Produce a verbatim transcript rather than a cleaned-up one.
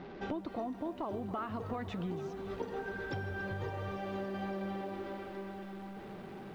ponto com ponto a u barra português.